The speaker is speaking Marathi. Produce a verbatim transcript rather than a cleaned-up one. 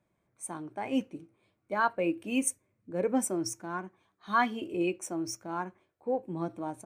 सांगता येतील. त्यापैकीच गर्भसंस्कार हाही एक संस्कार खूप महत्त्वाचा